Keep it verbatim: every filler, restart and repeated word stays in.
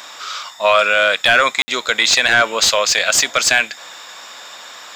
और टायरों की जो कंडीशन है वो सौ से अस्सी परसेंट